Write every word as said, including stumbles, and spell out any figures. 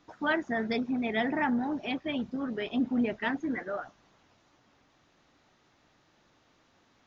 Fuerzas del General Ramón F. Iturbe en Culiacán, Sinaloa.